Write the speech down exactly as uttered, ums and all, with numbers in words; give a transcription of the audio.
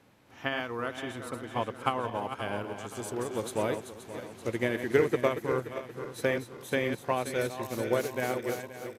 pad, we're actually using something called a Powerball pad, which is this is what it looks like. But again, if you're good with the buffer, same same process. You're going to wet it down with